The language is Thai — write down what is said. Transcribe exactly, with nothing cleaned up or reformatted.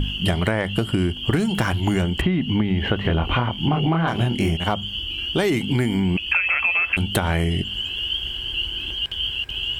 อย่างแรกก็คือเรื่องการเมืองที่มีเสถียรภาพมากๆนั่นเองนะครับและอีกหนึ่งสนใจ